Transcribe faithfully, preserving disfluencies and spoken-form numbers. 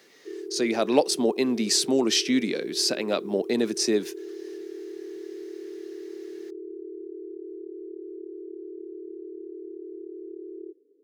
So you had lots more indie, smaller studios setting up more innovative